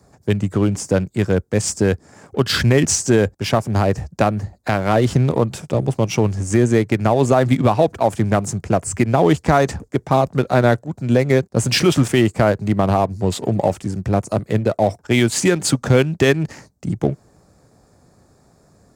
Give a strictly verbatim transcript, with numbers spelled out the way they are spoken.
wenn die Grüns dann ihre beste und schnellste Beschaffenheit dann erreichen. Und da muss man schon sehr, sehr genau sein, wie überhaupt auf dem ganzen Platz. Genauigkeit gepaart mit einer guten Länge, das sind Schlüsselfähigkeiten, die man haben muss, um auf diesem Platz am Ende auch reüssieren zu können, denn die Bunker